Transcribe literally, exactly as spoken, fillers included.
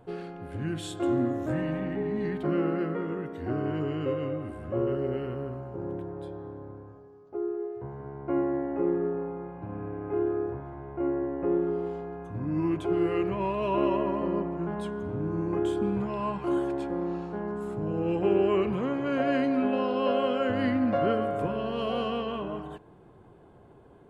wirst du wieder geweckt. Guten Abend, gute Nacht, von Englein bewacht.